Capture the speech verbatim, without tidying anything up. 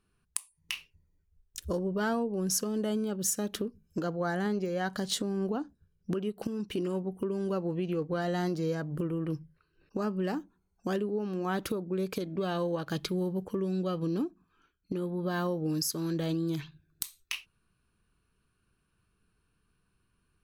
Obubaawo bunsondannya busatu nga bwa langi eya kacungwa buli kumpi n'obukulungwa bubiri obwa langi eya bbululu. Wabula waliwo omuwaati ogulekeddwawo wakati w'obukulungwa buno n'obubaawo bunsondannya.